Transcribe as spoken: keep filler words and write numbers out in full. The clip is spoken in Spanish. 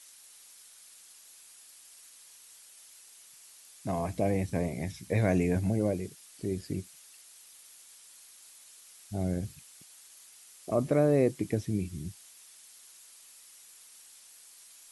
No, está bien, está bien, es, es válido, es muy válido. Sí, sí. A ver, otra de ética, sí mismo.